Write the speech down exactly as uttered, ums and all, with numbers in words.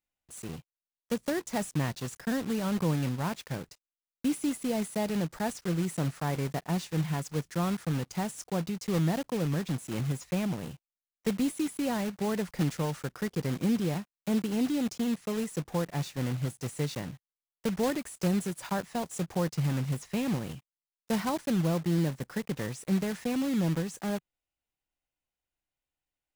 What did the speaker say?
The third test match is currently ongoing in Rajkot. B C C I said in a press release on Friday that Ashwin has withdrawn from the test squad due to a medical emergency in his family. The B C C I Board of Control for Cricket in India and the Indian team fully support Ashwin in his decision. The board extends its heartfelt support to him and his family. The health and well-being of the cricketers and their family members are